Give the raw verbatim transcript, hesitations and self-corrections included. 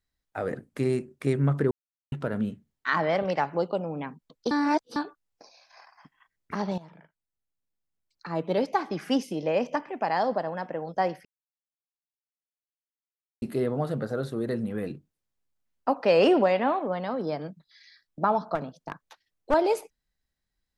A ver, ¿qué, qué más preguntas para mí? A ver, mira, voy con una. A ver. Ay, pero esta es difícil, ¿eh? ¿Estás preparado para una pregunta difícil? Así que vamos a empezar a subir el nivel. Ok, bueno, bueno, bien. Vamos con esta. ¿Cuál es